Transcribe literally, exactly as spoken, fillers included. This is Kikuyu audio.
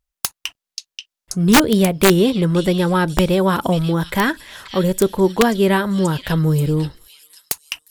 New Year Day nĩ mũthenya wa mbere wa o mwaka ũrĩa tũkũngũagĩra mwaka mwerũ.